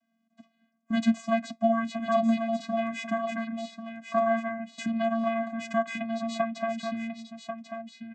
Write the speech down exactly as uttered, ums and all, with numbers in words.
Rigid flex boards and heavily built layer structures. However, two metal layer construction is sometimes used.